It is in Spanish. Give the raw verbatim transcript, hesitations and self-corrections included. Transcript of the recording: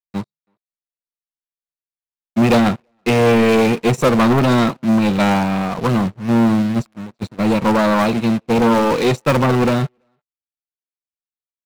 Mira, eh, esta armadura me la... Bueno, no, no es como que se la haya robado a alguien, pero esta armadura